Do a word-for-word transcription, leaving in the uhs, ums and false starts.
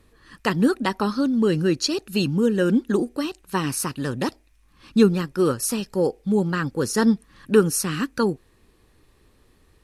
Cả nước đã có hơn mười người chết vì mưa lớn, lũ quét và sạt lở đất. Nhiều nhà cửa, xe cộ, mùa màng của dân, đường xá cầu